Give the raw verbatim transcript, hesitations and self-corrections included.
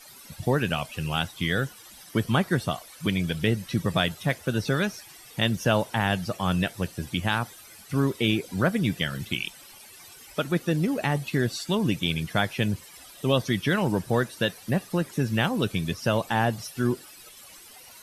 port adoption last year, with Microsoft winning the bid to provide tech for the service and sell ads on Netflix's behalf through a revenue guarantee. But with the new ad tier slowly gaining traction, the Wall Street Journal reports that Netflix is now looking to sell ads through